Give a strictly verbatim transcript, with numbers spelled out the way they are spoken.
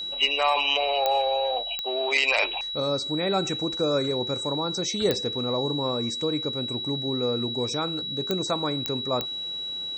Dinamo cu Inel. Spuneai la început că e o performanță și este până la urmă istorică pentru clubul lugojan. De când nu s-a mai întâmplat?